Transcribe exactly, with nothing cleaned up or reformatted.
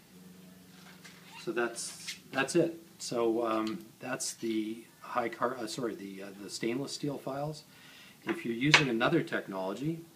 So that's that's it. So um, that's the high car. Uh, sorry, the uh, the stainless steel files. If you're using another technology,